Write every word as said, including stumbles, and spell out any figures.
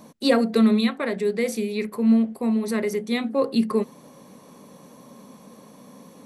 y autonomía para ellos decidir cómo, cómo usar ese tiempo y cómo